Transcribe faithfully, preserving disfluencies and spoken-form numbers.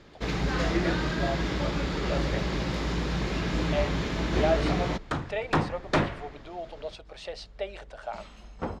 Ja, dus training is er ook een beetje voor bedoeld om dat soort processen tegen te gaan.